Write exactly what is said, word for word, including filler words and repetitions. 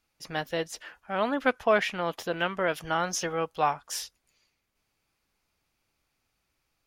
These methods are only proportional to the number of non-zero blocks.